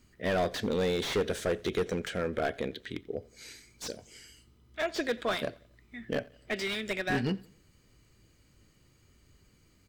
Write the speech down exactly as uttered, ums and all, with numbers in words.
And ultimately, she had to fight to get them turned back into people. So that's a good point. Yeah. Yeah. yeah. I didn't even think of that. Mm-hmm.